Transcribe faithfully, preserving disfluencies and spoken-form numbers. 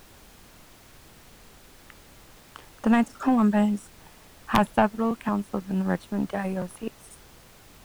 The Knights of Columbus has several councils in the Richmond Diocese.